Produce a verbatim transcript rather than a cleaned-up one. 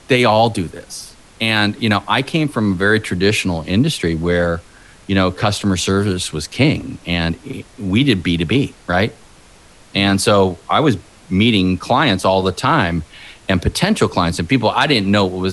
they all do this. And, you know, I came from a very traditional industry where, you know, customer service was king, and we did B two B, right? And so I was meeting clients all the time, and potential clients and people I didn't know what was